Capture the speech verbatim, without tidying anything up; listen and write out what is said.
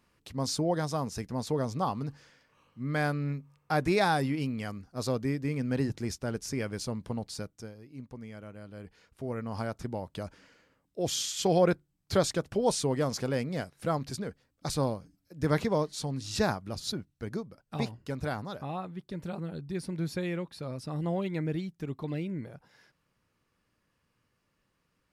man såg hans ansikte, man såg hans namn. Men äh, det är ju ingen, alltså det, det är ingen meritlista eller ett C V som på något sätt eh, imponerar eller får en att haja tillbaka. Och så har det tröskat på så ganska länge, fram tills nu. Alltså, det verkar vara sån jävla supergubbe. Ja. Vilken tränare. Ja, vilken tränare. Det är som du säger också. Alltså, han har inga meriter att komma in med.